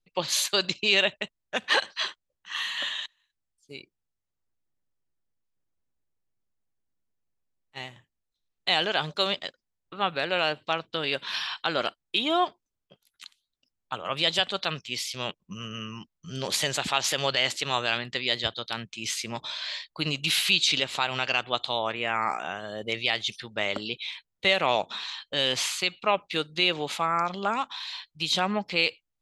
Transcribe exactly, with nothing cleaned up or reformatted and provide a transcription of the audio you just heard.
posso dire. Sì. Eh. E allora anco- eh, vabbè, allora parto io. Allora, io allora, ho viaggiato tantissimo, mm, no- senza false modestie, ma ho veramente viaggiato tantissimo. Quindi difficile fare una graduatoria, eh, dei viaggi più belli. Però, eh, se proprio devo farla, diciamo che